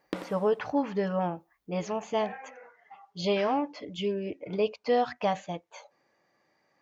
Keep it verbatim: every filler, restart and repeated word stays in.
se retrouve devant les enceintes géantes du lecteur cassette.